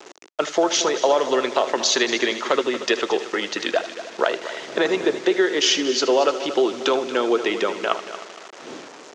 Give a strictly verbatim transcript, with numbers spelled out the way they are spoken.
Unfortunately, a lot of learning platforms today make it incredibly difficult for you to do that, right? And I think the bigger issue is that a lot of people don't know what they don't know.